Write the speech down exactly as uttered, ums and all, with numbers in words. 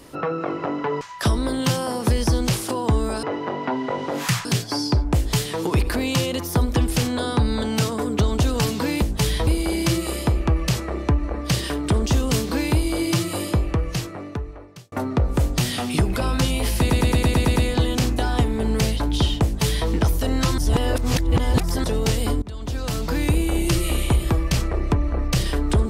Common love isn't for us. We created something phenomenal. Don't you agree? Don't you agree? You got me feeling diamond rich. Nothing on listen to it. Don't you agree? Don't